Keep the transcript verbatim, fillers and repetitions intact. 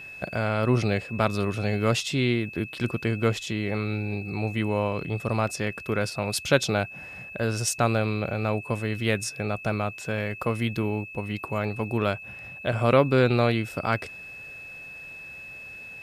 różnych, bardzo różnych gości. Kilku tych gości mówiło informacje, które są sprzeczne ze stanem naukowej wiedzy na temat kowida, powikłań, w ogóle choroby. No i w akcie